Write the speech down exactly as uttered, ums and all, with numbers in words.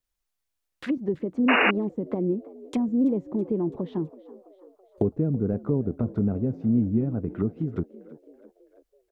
Plus de sept mille clients cette année, quinze mille escomptés l'an prochain. Au terme de l'accord de partenariat signé hier avec l'Office de